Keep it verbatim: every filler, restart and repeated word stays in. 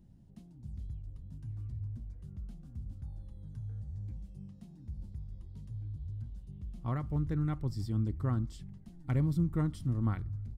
Ahora ponte en una posición de crunch. Haremos un crunch normal,